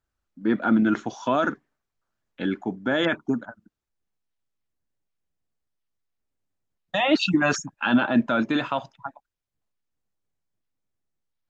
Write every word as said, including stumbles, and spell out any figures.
بيبقى من الفخار. الكوبايه بتبقى. ماشي، بس انا انت قلت لي هاخد حاجه.